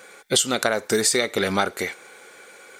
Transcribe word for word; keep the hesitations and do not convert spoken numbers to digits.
es una característica que le marque.